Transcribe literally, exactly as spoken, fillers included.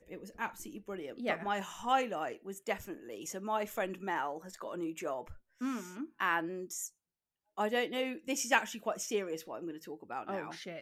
It was absolutely brilliant. Yeah. But my highlight was definitely, so my friend Mel has got a new job. Mm. And I don't know, this is actually quite serious what I'm going to talk about now. Oh, shit.